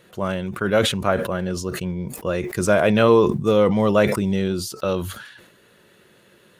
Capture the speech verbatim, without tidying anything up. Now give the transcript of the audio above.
pipeline, production pipeline is looking like, because I, I know the more likely news of